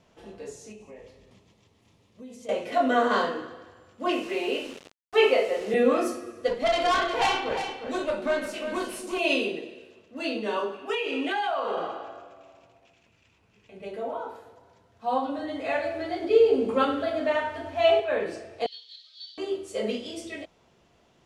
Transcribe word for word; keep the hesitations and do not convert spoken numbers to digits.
Keep a secret. We say, come on. We read. We get the news. The Pentagon Papers. With the Bernstein Woodstein. We know. We know. And they go off. Haldeman and Ehrlichman and Dean grumbling about the papers and the elites and the Eastern